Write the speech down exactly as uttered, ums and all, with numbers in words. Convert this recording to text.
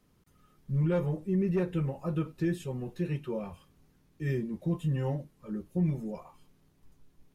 Nous l'avons immédiatement adopté sur mon territoire, et nous continuons à le promouvoir.